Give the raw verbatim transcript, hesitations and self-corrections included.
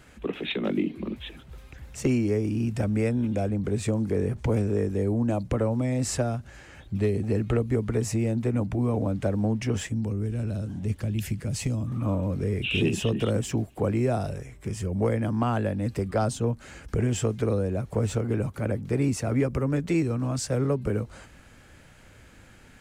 profesionalismo, ¿no es cierto? Sí, y también da la impresión que después de, de una promesa de, del propio presidente no pudo aguantar mucho sin volver a la descalificación, ¿no? De que sí, es otra sí, de sus cualidades, que son buenas, malas en este caso, pero es otra de las cosas que los caracteriza. Había prometido no hacerlo, pero